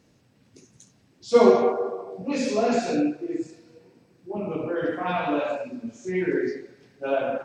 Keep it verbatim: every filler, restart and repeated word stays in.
So, this lesson is one of the very final lessons in the series that